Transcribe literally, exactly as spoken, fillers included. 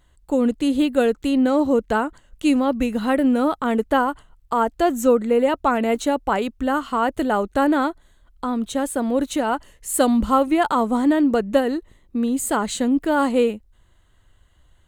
कोणतीही गळती न होता किंवा बिघाड न आणता आतच जोडलेल्या पाण्याच्या पाईपला हात लावताना आमच्या समोरच्या संभाव्य आव्हानांबद्दल मी साशंक आहे.